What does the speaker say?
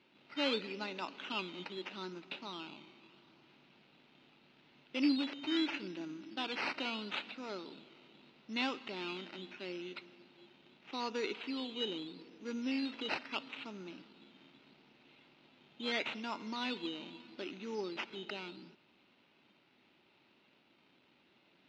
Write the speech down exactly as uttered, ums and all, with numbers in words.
Pray that you may not come into the time of trial. Then he withdrew from them about a stone's throw, knelt down and prayed, Father, if you are willing, remove this cup from me. Yet not my will, but yours be done.